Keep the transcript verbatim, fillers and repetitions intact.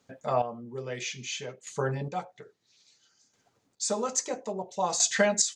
um, relationship for an inductor. So let's get the Laplace transform.